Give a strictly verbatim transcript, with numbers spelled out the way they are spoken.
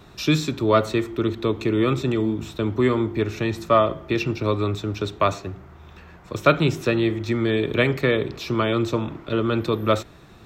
trzy sytuacje, w których to kierujący nie ustępują pierwszeństwa pieszym przechodzącym przez pasy. W ostatniej scenie widzimy rękę trzymającą elementy odblasku.